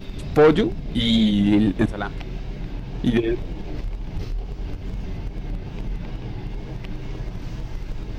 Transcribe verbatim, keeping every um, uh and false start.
pollo y ensalada. Y de-